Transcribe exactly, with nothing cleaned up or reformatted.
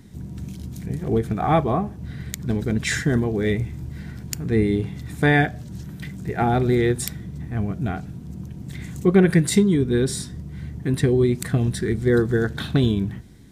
okay, away from the eyeball. And then we're going to trim away the fat, the eyelids, and whatnot. We're going to continue this until we come to a very, very clean